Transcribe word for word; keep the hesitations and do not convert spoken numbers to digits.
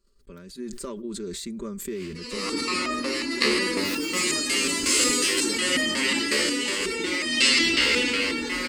本来是照顾这个新冠肺炎的重症。